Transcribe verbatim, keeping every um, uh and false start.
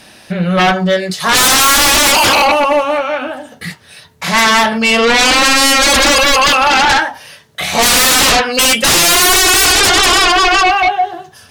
London town had me low, had me down.